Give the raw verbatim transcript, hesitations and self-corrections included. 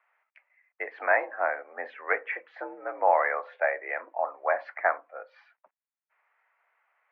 Its main home is Richardson Memorial Stadium on West Campus.